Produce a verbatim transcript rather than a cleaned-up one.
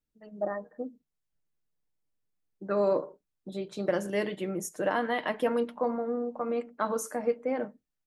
Lembrar que do jeitinho brasileiro de misturar, né? Aqui é muito comum comer arroz carreteiro.